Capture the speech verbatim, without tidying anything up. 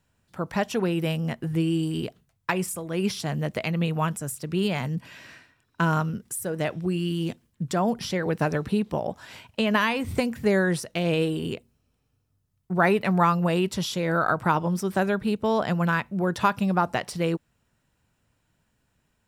perpetuating the isolation that the enemy wants us to be in, um, so that we don't share with other people. And I think there's a right and wrong way to share our problems with other people. And when I we're talking about that today,